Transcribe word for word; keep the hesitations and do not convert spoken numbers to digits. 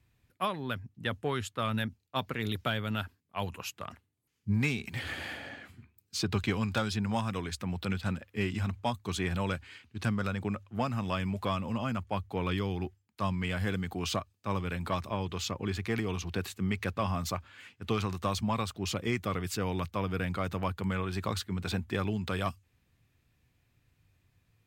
alle ja poistaa ne aprillipäivänä autostaan. Niin. Se toki on täysin mahdollista, mutta nythän ei ihan pakko siihen ole. Nythän meillä niin kuin vanhan lain mukaan on aina pakko olla joulu, tammi ja helmikuussa talvirenkaat autossa, oli se keliolosuhteet sitten mikä tahansa. Ja toisaalta taas marraskuussa ei tarvitse olla talvirenkaita, vaikka meillä olisi kaksikymmentä senttiä lunta ja